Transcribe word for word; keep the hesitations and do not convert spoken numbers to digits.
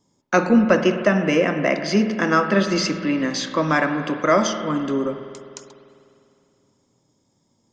Ha competit també amb èxit en altres disciplines, com ara motocròs o enduro.